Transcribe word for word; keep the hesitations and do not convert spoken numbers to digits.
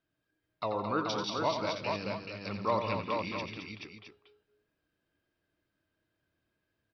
Our merchants bought that man and brought him to Egypt.